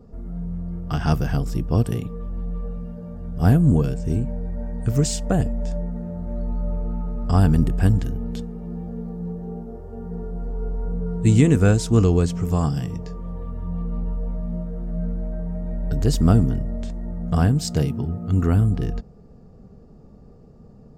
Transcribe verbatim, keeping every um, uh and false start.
I have a healthy body. I am worthy of respect. I am independent. The universe will always provide. At this moment, I am stable and grounded.